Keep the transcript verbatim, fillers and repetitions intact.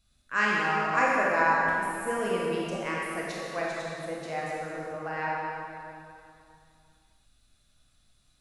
I know, I forgot. It was silly of me to ask such a question, said Jasper with a laugh.